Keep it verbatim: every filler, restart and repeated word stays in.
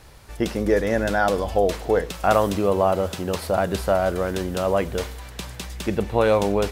he can get in and out of the hole quick. I don't do a lot of, you know, side to side running. You know, I like to get the play over with.